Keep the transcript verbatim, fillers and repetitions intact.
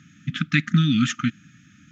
muito tecnológico.